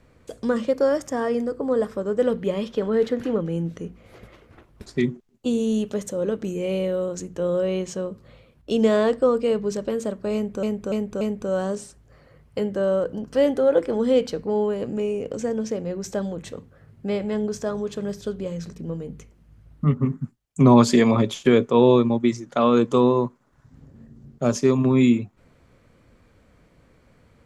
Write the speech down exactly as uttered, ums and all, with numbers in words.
Más que todo estaba viendo como las fotos de los viajes que hemos hecho últimamente. Sí. Y pues todos los videos y todo eso. Y nada, como que me puse a pensar pues en todo, en todo, en todo, en todas, en todo, pues en todo lo que hemos hecho. Como me, me- o sea, no sé, me gusta mucho. Me, me han gustado mucho nuestros viajes últimamente. Ujú. No, sí, hemos hecho de todo, hemos visitado de todo. Ha sido muy,